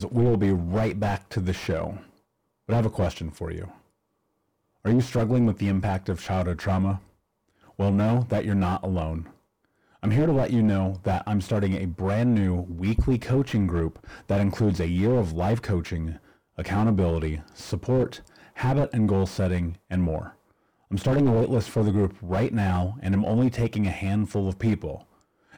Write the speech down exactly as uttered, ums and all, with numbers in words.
We will be right back to the show, but I have a question for you. Are you struggling with the impact of childhood trauma? Well, know that you're not alone. I'm here to let you know that I'm starting a brand new weekly coaching group that includes a year of live coaching, accountability, support, habit and goal setting, and more. I'm starting a waitlist for the group right now, and I'm only taking a handful of people.